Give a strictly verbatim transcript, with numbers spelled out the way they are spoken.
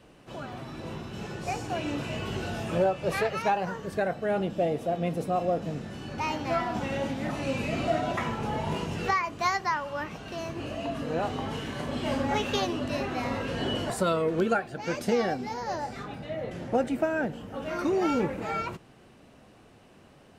Yep, it's, it's got a it's got a frowny face. That means it's not working. I know. But those are working. Yep. We can do that. So we like to pretend. What'd you find? Cool.